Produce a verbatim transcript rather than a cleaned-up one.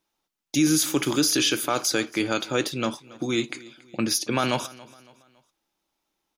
Dieses futuristische Fahrzeug gehört heute noch Buick und ist immer noch